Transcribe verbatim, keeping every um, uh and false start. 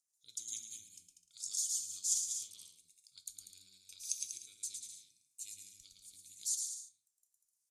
Rydw i'n mynd achos mae'n noson Nadolig ac mae angen dathlu gyda'r teulu cyn i'r plant fynd i gysgu.